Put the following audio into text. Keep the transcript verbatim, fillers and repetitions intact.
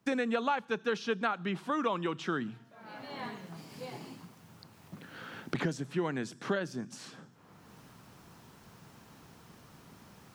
in your life that there should not be fruit on your tree. Amen. Yeah. Because if you're in his presence,